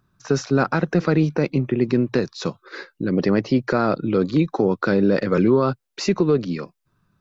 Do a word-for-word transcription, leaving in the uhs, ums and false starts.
Estas la artefarita inteligenteco, la matematika logiko kaj la evolua psikologio.